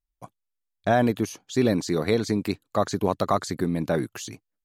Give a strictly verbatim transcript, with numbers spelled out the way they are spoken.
Äänitys Silensio Helsinki kaksituhattakaksikymmentäyksi.